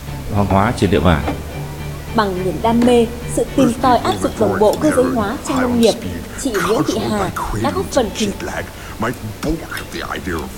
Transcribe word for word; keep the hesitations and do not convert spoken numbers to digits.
hoang hóa trên địa bàn. Bằng niềm đam mê, sự tìm tòi áp dụng đồng bộ cơ giới hóa trong nông nghiệp, chị Nguyễn Thị Hà đã góp phần